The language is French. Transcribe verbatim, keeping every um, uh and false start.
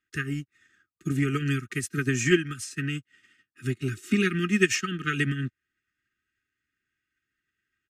taille pour violon et orchestre de Jules Massenet avec la Philharmonie de chambre allemande.